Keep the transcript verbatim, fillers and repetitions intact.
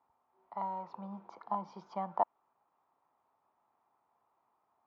сменить ассистента.